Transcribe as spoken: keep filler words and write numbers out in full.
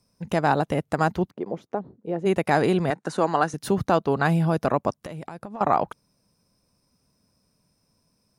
keväällä teettämää tutkimusta. Ja siitä käy ilmi, että suomalaiset suhtautuu näihin hoitorobotteihin aika varauksella.